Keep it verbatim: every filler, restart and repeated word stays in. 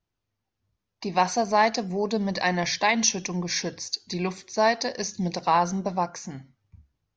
Die Wasserseite wurde mit einer Steinschüttung geschützt, die Luftseite ist mit Rasen bewachsen.